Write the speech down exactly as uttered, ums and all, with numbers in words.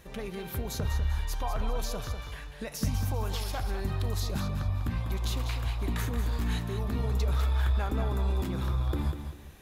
Played enforcer, Spartan Lawser. Let's see four and Shatner endorse ya. Your chick, your crew, they all warned ya. Now no one will warn ya.